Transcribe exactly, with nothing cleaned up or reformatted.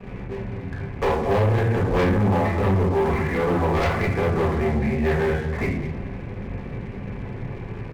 Actualment el web mostra l'evolució demogràfica dels indígenes Twi.